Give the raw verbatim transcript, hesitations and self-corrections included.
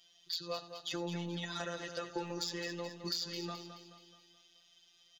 器、表面に貼られたゴム製の薄い膜。